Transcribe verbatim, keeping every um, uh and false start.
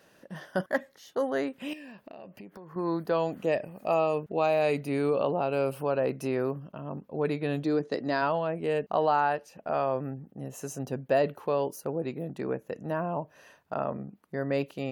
Actually, uh, people who don't get uh, why I do a lot of what I do. Um, what are you going to do with it now? I get a lot. Um, this isn't a bed quilt, so what are you going to do with it now? Um, you're making